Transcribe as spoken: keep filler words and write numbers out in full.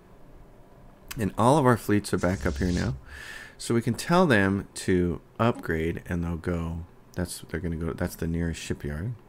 And all of our fleets are back up here now. So we can tell them to upgrade and they'll go, that's they're going to go, that's the nearest shipyard.